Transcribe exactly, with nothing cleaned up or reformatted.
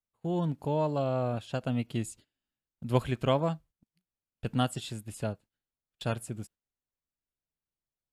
Хун, кола, ще там якісь. Двохлітрова. п'ятнадцять шістдесят. В чарці до